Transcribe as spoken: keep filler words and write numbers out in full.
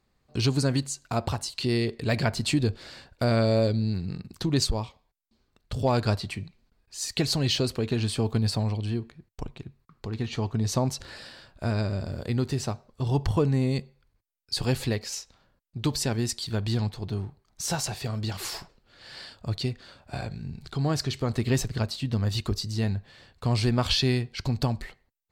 Je vous invite à pratiquer la gratitude euh, tous les soirs. Trois gratitudes. Quelles sont les choses pour lesquelles je suis reconnaissant aujourd'hui ou pour lesquelles, pour lesquelles je suis reconnaissante euh, et notez ça. Reprenez ce réflexe d'observer ce qui va bien autour de vous. Ça, ça fait un bien fou. Ok, euh, comment est-ce que je peux intégrer cette gratitude dans ma vie quotidienne ? Quand je vais marcher, je contemple.